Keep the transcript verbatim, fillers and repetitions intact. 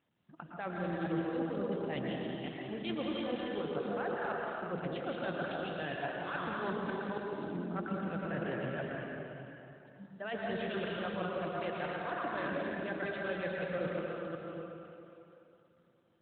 Оставлю ссылку в описании. Где вы выставите свой подклад, вы хотите, как раз обсуждать автомат, как это. Давайте начнем разговор с конкретно автоматом. Я как человек, который